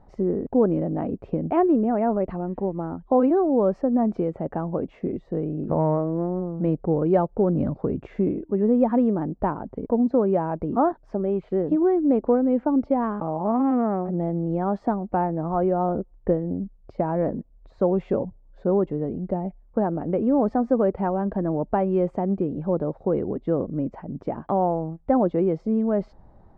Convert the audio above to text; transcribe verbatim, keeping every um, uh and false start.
是过年的那一天。哎、欸，你没有要回台湾过吗？哦，因为我圣诞节才刚回去，所以哦，美国要过年回去，我觉得压力蛮大的，工作压力啊？什么意思？因为美国人没放假哦，可能你要上班，然后又要跟家人 social， 所以我觉得应该会还蛮累。因为我上次回台湾，可能我半夜三点以后的会我就没参加哦，但我觉得也是因为